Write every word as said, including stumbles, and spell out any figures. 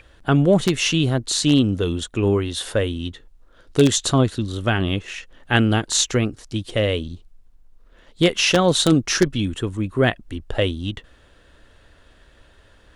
And what if she had seen those glories fade, those titles vanish, and that strength decay? Yet shall some tribute of regret be paid?